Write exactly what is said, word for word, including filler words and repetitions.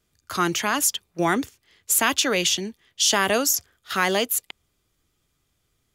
contrast, warmth, saturation, shadows, highlights,